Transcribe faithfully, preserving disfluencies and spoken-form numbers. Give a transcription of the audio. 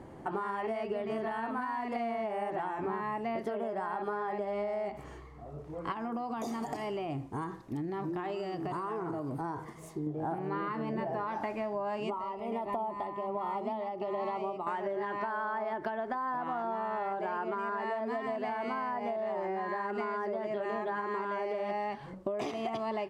రామాలే గడి రామాలే రామాలే చూడు రామాలే ಆಡೋಗ ಅಣ್ಣ ಕಾಯಿಲೆ ನನ್ನ ಕಾಯಿಗೆ ಮಾವಿನ ತೋಟಕ್ಕೆ ಹೋಗಿ ಮಾವಿನ ತೋಟಕ್ಕೆ ಹೋಗಿ ಮಾವಿನ ಕಾಯ ಕಡದಾವ ರಾಮಾಲೆ ರಾಮಾಲೆ ರಾಮಾಲೆ ರಾಮಾಲೆ ಉಳ್ಳಿಯ ಹೊಲಕ್ಕೆ